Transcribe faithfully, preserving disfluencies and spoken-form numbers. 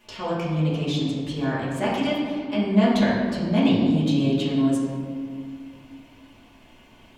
telecommunications and P R executive, and mentor to many U G A journalists.